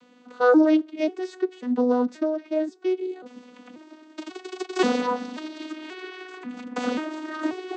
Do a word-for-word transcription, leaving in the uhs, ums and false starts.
I'll link in description below to his video.